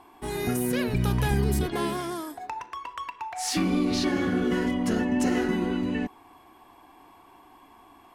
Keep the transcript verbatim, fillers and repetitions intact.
C'est totem, c'est mort. Si je le totem.